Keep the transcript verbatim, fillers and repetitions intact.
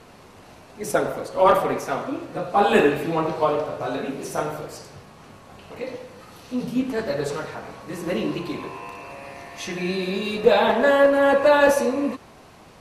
is sung first. Or for example, the Pallavi, if you want to call it the Pallavi, is sung first. Okay? In Gita, that does not happen. This is very indicative. Shri Gananatha Sindhu.